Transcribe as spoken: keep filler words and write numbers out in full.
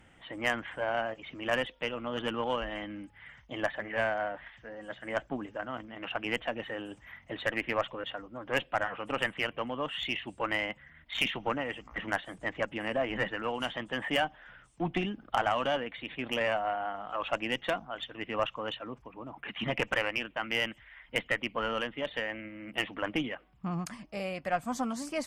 enseñanza y similares, pero no desde luego en, en la sanidad en la sanidad pública, ¿no? En, en Osakidetza, que es el, el Servicio Vasco de Salud, ¿no? Entonces, para nosotros, en cierto modo, sí supone sí supone es, es una sentencia pionera y desde luego una sentencia útil a la hora de exigirle a, a Osakidetza, al Servicio Vasco de Salud, pues bueno, que tiene que prevenir también este tipo de dolencias en, en su plantilla. Uh-huh. Eh, pero Alfonso, no sé si es